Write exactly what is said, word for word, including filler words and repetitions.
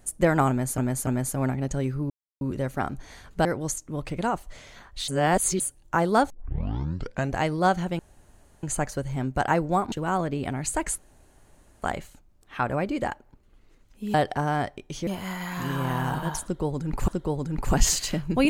they're anonymous, anonymous, anonymous, so we're not going to tell you who, who they're from. But we'll we'll kick it off. That's I love and I love having sex with him, but I want duality in our sex life. How do I do that? Yeah. But uh, here, yeah, yeah, that's the golden the golden question. Well,